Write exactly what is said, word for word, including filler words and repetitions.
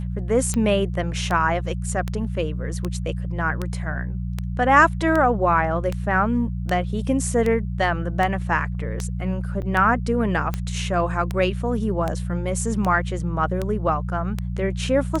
for this made them shy of accepting favors which they could not return. But after a while they found that he considered them the benefactors and could not do enough to show how grateful he was for Missus March's motherly welcome, their cheerful